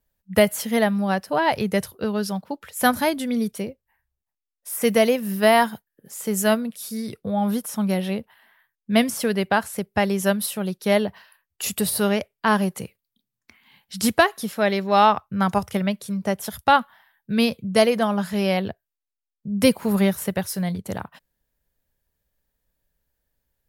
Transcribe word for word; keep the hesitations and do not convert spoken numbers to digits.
d'attirer l'amour à toi et d'être heureuse en couple, c'est un travail d'humilité. C'est d'aller vers ces hommes qui ont envie de s'engager, même si au départ, c'est pas les hommes sur lesquels tu te serais arrêté. Je dis pas qu'il faut aller voir n'importe quel mec qui ne t'attire pas, mais d'aller dans le réel, découvrir ces personnalités-là.